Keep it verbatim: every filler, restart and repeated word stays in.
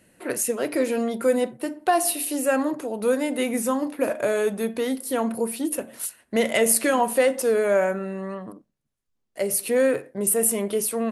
C'est vrai que je ne m'y connais peut-être pas suffisamment pour donner d'exemples euh, de pays qui en profitent. Mais est-ce que en fait, euh, est-ce que, mais ça c'est une question